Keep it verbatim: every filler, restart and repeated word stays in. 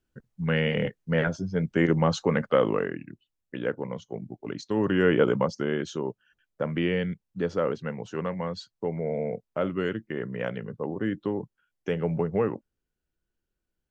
me, me hacen sentir más conectado a ellos, que ya conozco un poco la historia y además de eso, también, ya sabes, me emociona más como al ver que mi anime favorito tenga un buen juego.